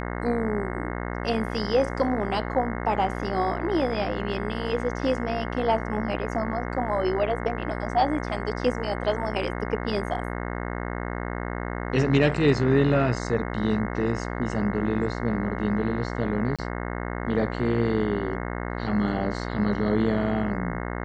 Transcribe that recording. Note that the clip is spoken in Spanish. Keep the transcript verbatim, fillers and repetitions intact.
mm, en sí es como una comparación y de ahí viene ese chisme de que las mujeres somos como víboras venenosas echando chisme a otras mujeres. ¿Tú qué piensas? Es- mira que eso de las serpientes pisándole los, bueno, mordiéndole los talones, mira que jamás, jamás lo había